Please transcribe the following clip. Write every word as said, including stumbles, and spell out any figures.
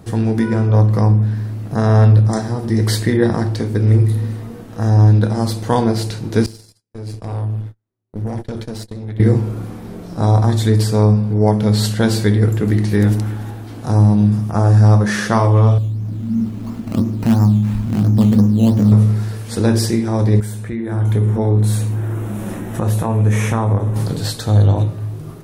from mobigan dot com, and I have the Xperia active with me, and as promised, this is a water testing video. Uh, actually it's a water stress video, to be clear. Um, I have a shower, a tap, and a bucket of water. So let's see how the Xperia active holds. First on the shower, I'll just turn it on.